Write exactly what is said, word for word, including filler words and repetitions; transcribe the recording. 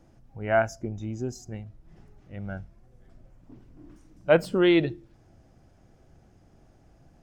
We ask in Jesus' name. Amen. Let's read